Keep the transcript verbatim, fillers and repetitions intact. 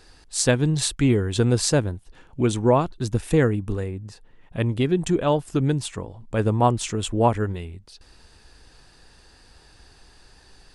Seven spears, and the seventh was wrought as the fairy blades, and given to Elf the minstrel by the monstrous water maids.